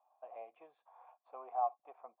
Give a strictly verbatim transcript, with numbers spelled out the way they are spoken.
ages. So we have different